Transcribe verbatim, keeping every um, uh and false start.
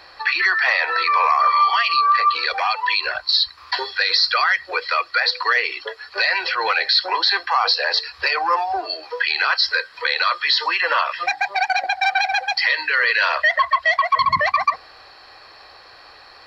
Peter Pan people are mighty picky about peanuts. They start with the best grade. Then, through an exclusive process, they remove peanuts that may not be sweet enough, tender enough,